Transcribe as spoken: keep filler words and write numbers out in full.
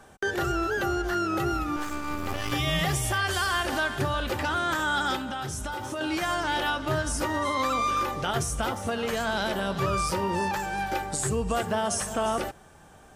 داستا فلیارا بزو زوبا داستا